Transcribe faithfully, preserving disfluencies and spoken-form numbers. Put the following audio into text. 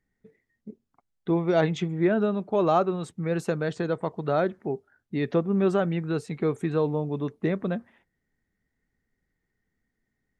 Tu, a gente vivia andando colado nos primeiros semestres aí da faculdade, pô. E todos os meus amigos, assim, que eu fiz ao longo do tempo, né?